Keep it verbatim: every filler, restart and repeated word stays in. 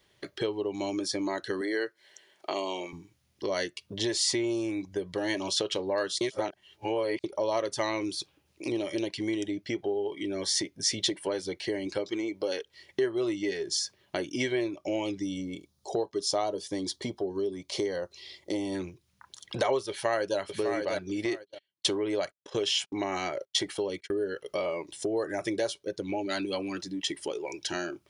pivotal moments in my career. Um, like just seeing the brand on such a large scale. Boy, a lot of times, you know, in a community, people, you know, see, see Chick-fil-A as a caring company, but it really is. Like, even on the corporate side of things, people really care. And that was the fire that I believe I needed to really, like, push my Chick-fil-A career um, forward. And I think that's, at the moment, I knew I wanted to do Chick-fil-A long term.